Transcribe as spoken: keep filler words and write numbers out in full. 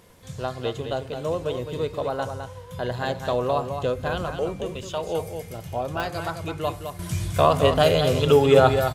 lần để chúng ta kết nối với những thiết bị có ba lăng hay là hai cầu loa trở kháng là bốn tới mười sáu ôm là thoải mái các bác bếp loa. Có thể thấy những cái đùi